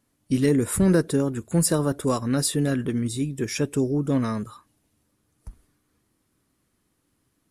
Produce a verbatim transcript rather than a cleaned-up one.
Il est le fondateur du Conservatoire national de musique de Châteauroux dans l'Indre.